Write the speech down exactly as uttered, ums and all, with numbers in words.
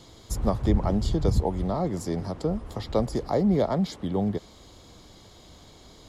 Nachdem Antje das Original gesehen hatte, verstand sie einige Anspielungen der